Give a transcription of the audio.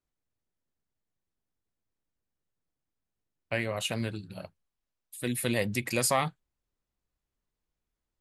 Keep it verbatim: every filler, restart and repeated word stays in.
ايوه، عشان الفلفل هيديك لسعة.